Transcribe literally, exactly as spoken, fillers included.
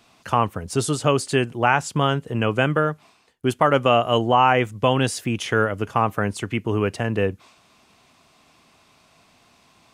conference. This was hosted last month in November. It was part of a, a live bonus feature of the conference for people who attended.